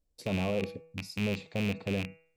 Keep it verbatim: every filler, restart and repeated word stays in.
أصلا عوايشك بس ماشي كمل كلام.